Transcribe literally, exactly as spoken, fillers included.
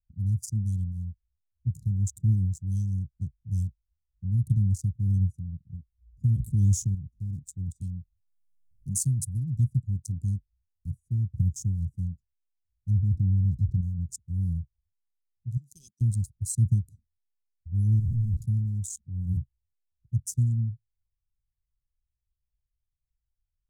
and I've seen that in my e-commerce career as well, that, that the marketing is separated from the, the product creation and the product sourcing. And so it's very difficult to get a full picture, I think, of what the unit economics are. Do you feel like there's a specific role in e-commerce or a team